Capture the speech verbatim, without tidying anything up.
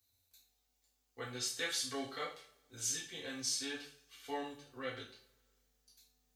When the Stiffs broke up, Zippy and Sid formed Rabid.